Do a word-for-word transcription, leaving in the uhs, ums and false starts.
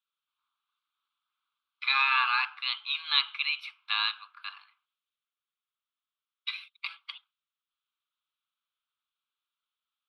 Caraca, inacreditável, cara.